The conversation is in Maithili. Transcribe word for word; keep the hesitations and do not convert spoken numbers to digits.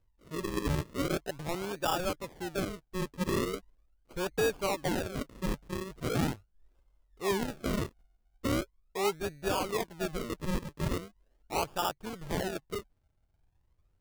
धन जागत सुदन खेते विद्यालोक विधि और साथी